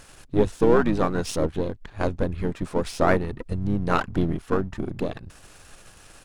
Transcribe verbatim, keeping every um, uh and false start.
The authorities on this subject have been heretofore cited and need not be referred to again.